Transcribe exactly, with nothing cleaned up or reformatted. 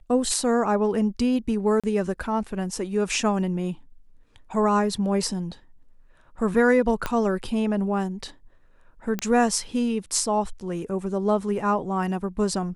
"Oh, sir, I will indeed be worthy of the confidence that you have shown in me." Her eyes moistened. Her variable color came and went. Her dress heaved softly over the lovely outline of her bosom,